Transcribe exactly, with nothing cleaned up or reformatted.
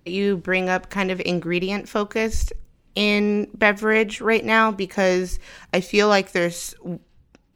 You bring up kind of ingredient focused in beverage right now, because I feel like there's